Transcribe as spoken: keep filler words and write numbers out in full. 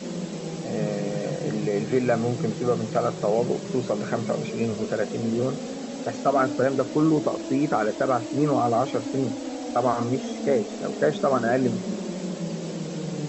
الفيلا ممكن تبقى من ثلاث طوابق توصل ل خمسة وعشرين وثلاثين مليون، بس طبعا الكلام ده كله تقسيط على سبع سنين وعلى عشر سنين، طبعا مش كاش، لو كاش طبعا اقل من كده.